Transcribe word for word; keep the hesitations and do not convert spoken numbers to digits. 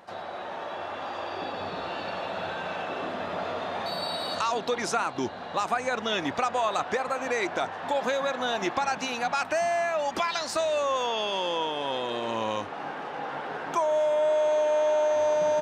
Autorizado. Lá vai Hernani para a bola, perna direita. Correu Hernani, paradinha, bateu, balançou.